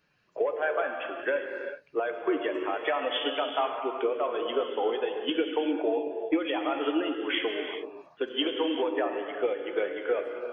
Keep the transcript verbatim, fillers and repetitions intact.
国台办主任来会见他，这样的事让他就得到了一个所谓的一个中国，因为两岸都是内部事务嘛，就一个中国这样的一个一个一个